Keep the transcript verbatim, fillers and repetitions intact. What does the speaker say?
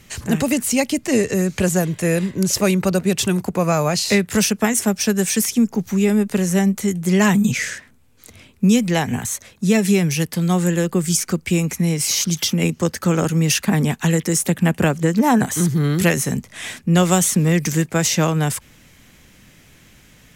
Tak. No powiedz, jakie ty y, prezenty swoim podopiecznym kupowałaś? Y, proszę państwa, przede wszystkim kupujemy prezenty dla nich. Nie dla nas. Ja wiem, że to nowe legowisko piękne jest śliczne i pod kolor mieszkania, ale to jest tak naprawdę dla nas mhm. prezent. Nowa smycz wypasiona w